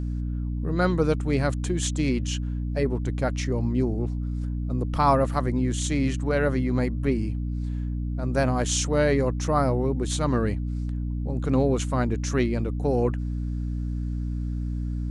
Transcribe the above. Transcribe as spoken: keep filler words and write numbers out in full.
Remember that we have two steeds able to catch your mule, and the power of having you seized wherever you may be. And then I swear your trial will be summary. One can always find a tree and a cord.